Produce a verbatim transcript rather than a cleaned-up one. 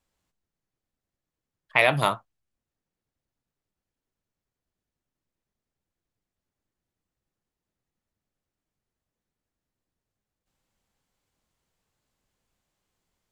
Hay lắm hả?